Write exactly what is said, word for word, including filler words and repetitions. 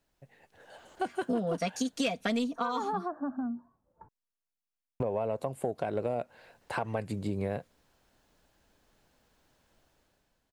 โอ้โฮจะขี้เกียจเปล่านี่? อ้อ แบบว่าเราต้องโฟกัส แล้วก็ทำมันจริง ๆ เงี้ย